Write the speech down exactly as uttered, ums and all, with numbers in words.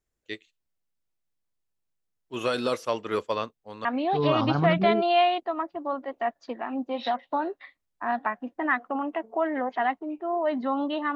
Kek. Uzaylılar saldırıyor falan. Onlar আমিও তো এই আমার মনে বিষয়টা হয় নিয়েই তোমাকে বলতে চাচ্ছিলাম যে যখন আহ, পাকিস্তান আক্রমণটা করলো তারা কিন্তু ওই জঙ্গি হামলা